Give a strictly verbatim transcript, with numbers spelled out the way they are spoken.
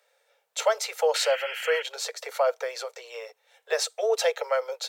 twenty-four seven, three hundred sixty-five days of the year. Let's all take a moment